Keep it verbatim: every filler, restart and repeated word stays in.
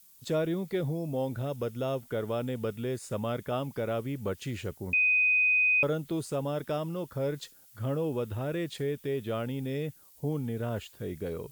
વિચાર્યું કે હું મોંઘા બદલાવ કરવાને બદલે સમારકામ કરાવી બચી શકું, પરંતુ સમારકામનો ખર્ચ ઘણો વધારે છે તે જાણીને હું નિરાશ થઈ ગયો.